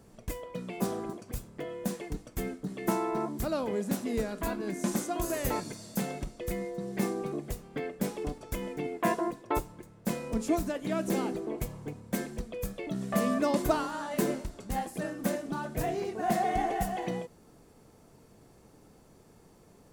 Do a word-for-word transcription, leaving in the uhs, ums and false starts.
Hallo, wir sind die Atlantis Soundband. Und schon seid ihr dran. Ain't nobody messing with my baby.